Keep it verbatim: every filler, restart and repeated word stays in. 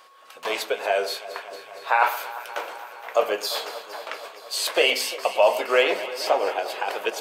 The basement has half of its space above the grave. The cellar has half of its